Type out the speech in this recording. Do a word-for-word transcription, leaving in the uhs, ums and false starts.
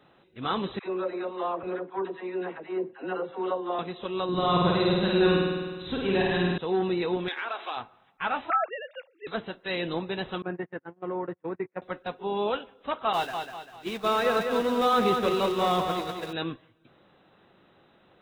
ഇമാം മുസ്ലിം റളിയല്ലാഹു അൻഹു റിപ്പോർട്ട് ചെയ്യുന്ന ഹദീസ് അന്ന റസൂലുള്ളാഹി സ്വല്ലല്ലാഹു അലൈഹി വസല്ലം സുഇല അൻ സൗമി യൗമ അറഫ അറഫ ദിവസത്തെ നോമ്പിനെ സംബന്ധിച്ച് തങ്ങളോട് ചോദിക്കപ്പെട്ടപ്പോൾ ഫഖാല ഇബായ റസൂലുള്ളാഹി സ്വല്ലല്ലാഹു അലൈഹി വസല്ലം